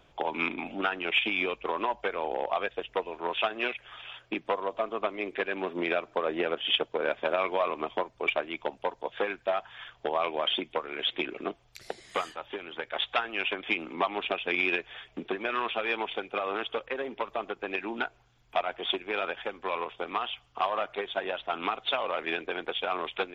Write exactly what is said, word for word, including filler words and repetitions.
con un año sí y otro no, pero a veces todos los años, y por lo tanto también queremos mirar por allí a ver si se puede hacer algo, a lo mejor pues allí con porco celta o algo así por el estilo, ¿no? Plantaciones de castaños, en fin, vamos a seguir. Primero nos habíamos centrado en esto, era importante tener una para que sirviera de ejemplo a los demás. Ahora que esa ya está en marcha, ahora evidentemente serán los técnicos